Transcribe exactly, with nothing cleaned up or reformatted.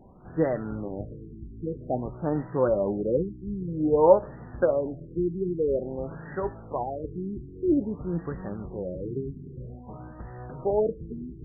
Gemme, costano cento euro. Io penso di averne shoppati più di cinquecento euro. Forse